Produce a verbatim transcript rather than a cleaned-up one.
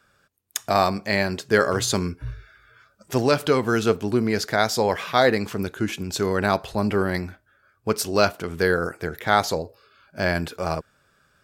Um, and there are some, the leftovers of the Lumious castle are hiding from the Kushans, who are now plundering what's left of their, their castle. And uh,